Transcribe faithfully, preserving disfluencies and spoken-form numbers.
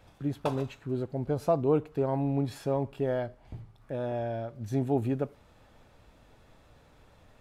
principalmente que usa compensador, que tem uma munição que é, é desenvolvida